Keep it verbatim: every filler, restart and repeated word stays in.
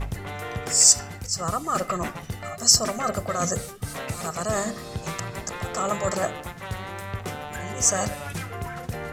ஸ்வரமாக இருக்கணும், கதை ஸ்வரமாக இருக்கக்கூடாது. வர வர தாளம் போடுற சார்